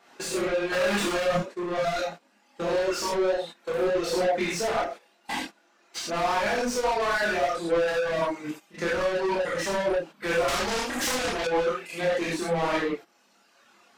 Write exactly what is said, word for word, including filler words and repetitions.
So then to, to, uh, to hold this whole, to hold this whole piece up. Now I had this all lined up to where um, you can hold a little control, because I have a little control board connected to my